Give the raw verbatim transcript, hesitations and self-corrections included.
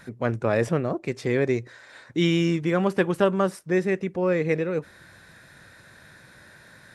En cuanto a eso, ¿no? Qué chévere. Y digamos, ¿te gusta más de ese tipo de género?